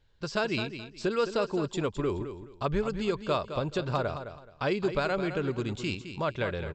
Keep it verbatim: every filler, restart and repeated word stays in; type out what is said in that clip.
ఒకసారి సిల్వర్ సాకు వచ్చినప్పుడు అభివృద్ధి యొక్క పంచధార ఐదు పారామీటర్లు గురించి మాట్లాడాను.